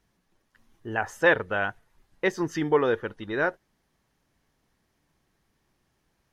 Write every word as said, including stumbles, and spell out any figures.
La cerda es un símbolo de fertilidad.